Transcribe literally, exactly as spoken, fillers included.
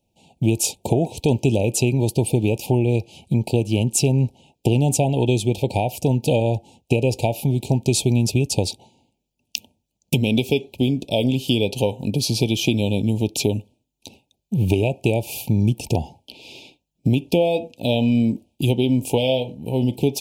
Wird gekocht und die Leute sehen, was da für wertvolle Ingredienzien drinnen sind, oder es wird verkauft und äh, der, der es kaufen will, kommt deswegen ins Wirtshaus. Im Endeffekt gewinnt eigentlich jeder drauf und das ist ja das Schöne an der Innovation. Wer darf mit da? Mit da, ähm, ich habe eben vorher, habe ich mich kurz